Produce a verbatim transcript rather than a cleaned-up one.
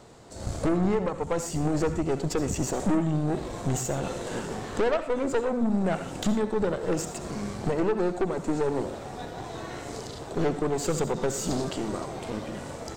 Koyeba papa Simon Zatek tout ça les six bolingo misala. Tela femme ça comme na qui est côté dans est. Mais il est comme à tes amis. Reconnaissance à papa Simon Kimba.